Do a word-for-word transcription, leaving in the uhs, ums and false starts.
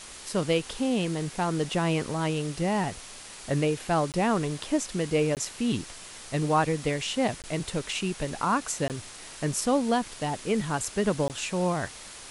So they came and found the giant lying dead, and they fell down and kissed Medea's feet, and watered their ship, and took sheep and oxen, and so left that inhospitable shore.